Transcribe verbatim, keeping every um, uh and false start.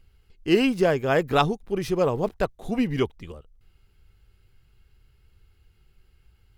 এই জায়গায় গ্রাহক পরিষেবার অভাবটা খুবই বিরক্তিকর।